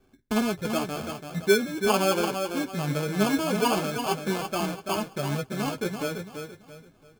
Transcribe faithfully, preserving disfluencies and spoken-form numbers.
Number one, number one,